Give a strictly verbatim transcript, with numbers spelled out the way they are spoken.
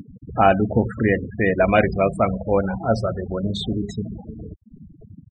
alukho free and fair lama results angikhona azabe bonisa ukuthi